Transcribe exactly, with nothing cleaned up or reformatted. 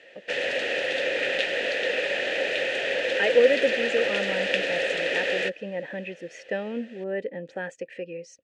I ordered the Buzo online from Etsy after looking at hundreds of stone, wood, and plastic figures.